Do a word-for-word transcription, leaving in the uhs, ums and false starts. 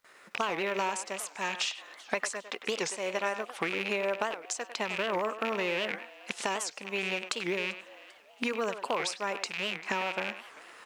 Apply to your last dispatch, or accept it be to say that I look for you here about September or earlier, if that's convenient to you. You will of course write to me, however.